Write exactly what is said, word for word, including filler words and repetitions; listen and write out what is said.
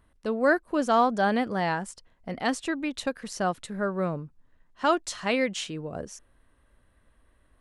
The work was all done at last, and Esther betook herself to her room. How tired she was!